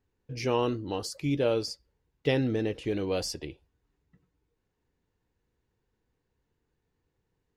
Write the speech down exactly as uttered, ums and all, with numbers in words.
John Mosqueda's ten minute University.